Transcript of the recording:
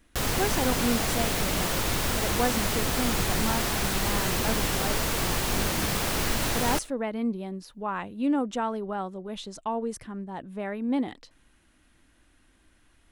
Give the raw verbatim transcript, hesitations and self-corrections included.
Of course I don't mean to say, that it wasn't a good thing to get Martha and Diana and others right for that. But as for Red Indians, why, you know jolly well the wishes always come that very minute.